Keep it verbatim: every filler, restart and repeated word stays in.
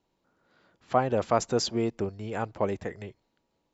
Find The fastest Way to Ngee Ann Polytechnic